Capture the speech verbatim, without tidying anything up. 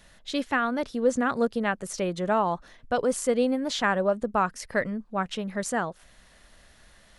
She found that he was not looking at the stage at all, but was sitting in the shadow of the box curtain, watching herself.